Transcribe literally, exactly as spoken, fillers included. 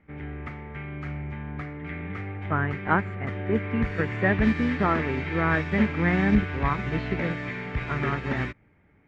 Find us at fifty four seventy Charlie Drive in Grand Blanc, Michigan, on our web